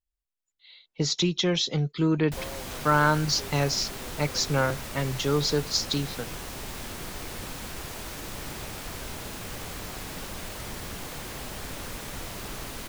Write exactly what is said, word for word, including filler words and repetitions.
His teachers included Franz S. Exner and Joseph Stephan.